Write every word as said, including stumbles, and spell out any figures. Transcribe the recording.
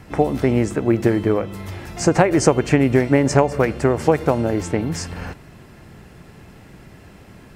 The important thing is that we do do it. So take this opportunity during Men's Health Week to reflect on these things.